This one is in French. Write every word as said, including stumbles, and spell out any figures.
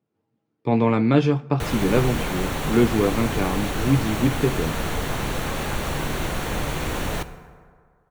Pendant la majeure partie de l'aventure, le joueur incarne Woody Woodpecker.